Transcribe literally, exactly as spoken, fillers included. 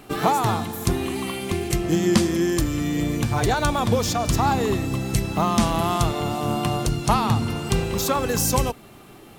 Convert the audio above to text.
Ha. Hayana mabosha tai. Ah. Ha. We serve the Son of